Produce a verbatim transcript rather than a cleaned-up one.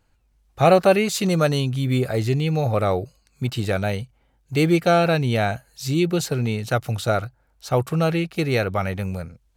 भारतारि सिनेमानि गिबि आइजोनि महराव मिथिजानाय देविका रानीआ जि बोसोरनि जाफुंसार सावथुनारि केरियार बानायदोंमोन।